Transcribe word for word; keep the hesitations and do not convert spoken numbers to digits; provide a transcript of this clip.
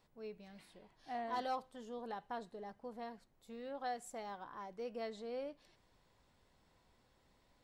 Oui, bien sûr. Euh, Alors, toujours la page de la couverture sert à dégager